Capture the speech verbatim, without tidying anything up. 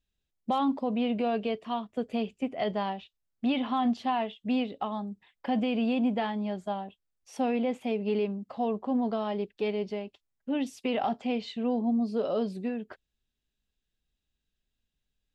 Banko bir gölge tahtı tehdit eder. Bir hançer, bir an kaderi yeniden yazar. Söyle sevgilim, korku mu galip gelecek? Hırs bir ateş ruhumuzu özgür